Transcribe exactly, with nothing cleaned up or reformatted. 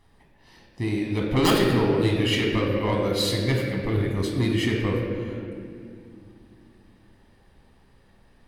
The, the political leadership of, or the significant political leadership of